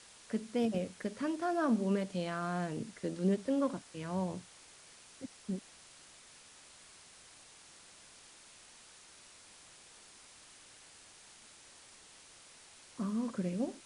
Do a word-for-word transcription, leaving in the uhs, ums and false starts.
그때 그 탄탄한 몸에 대한 그 눈을 뜬 것 같아요. 음, 아, 그래요?